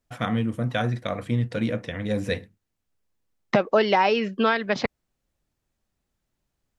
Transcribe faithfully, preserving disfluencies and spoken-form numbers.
اعمله، فانت عايزك تعرفيني الطريقه بتعمليها ازاي. طب قول لي، عايز نوع البشاميل